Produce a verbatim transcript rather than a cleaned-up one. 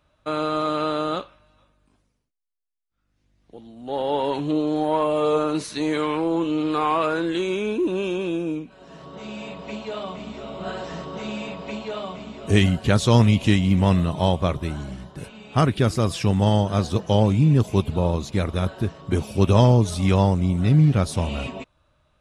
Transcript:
والله واسع علیم. ای کسانی که ایمان آورده اید، هر کس از شما از آیین خود بازگردد به خدا زیانی نمی رساند